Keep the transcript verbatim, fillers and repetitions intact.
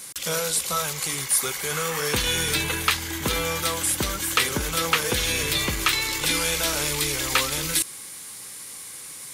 As time keeps slipping away, girl, don't start feeling away. You and I, we are one in the